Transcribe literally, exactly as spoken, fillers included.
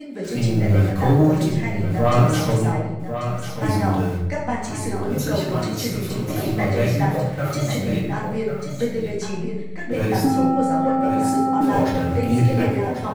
Về chương trình này là năm một nghìn hai nghìn năm trăm sáu mươi sáu. Ai đó, các bạn chỉ sử dụng nhu cầu của chương trình chính thức tại Việt Nam, trên truyền hình An Viên, vê tê vê chín, các nền tảng số của giáo hội và lịch sử online, kênh YouTube.